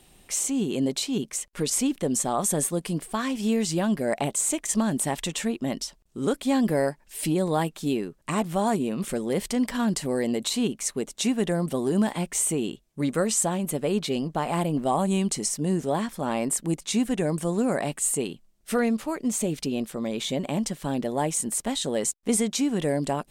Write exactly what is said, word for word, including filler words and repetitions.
C in the cheeks perceived themselves as looking five years younger at six months after treatment. Look younger, feel like you. Add volume for lift and contour in the cheeks with Juvederm Voluma X C. Reverse signs of aging by adding volume to smooth laugh lines with Juvederm Volure X C. For important safety information and to find a licensed specialist, visit Juvederm dot com.